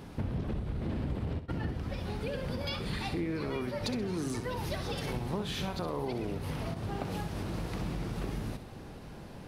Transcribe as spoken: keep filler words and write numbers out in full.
You do the shadow.